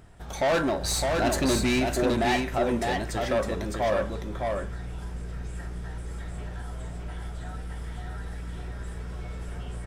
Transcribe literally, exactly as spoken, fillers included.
Cardinals. Cardinals. That's going to be That's for Matt Covington. It's a sharp-looking card. Sharp-looking card.